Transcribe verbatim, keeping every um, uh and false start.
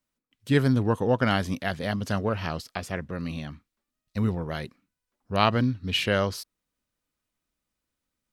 given the work of organizing at the Amazon warehouse outside of Birmingham. And we were right. Robin, Michelle,